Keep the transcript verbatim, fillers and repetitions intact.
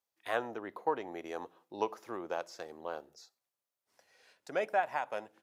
and the recording medium look through that same lens. To make that happen,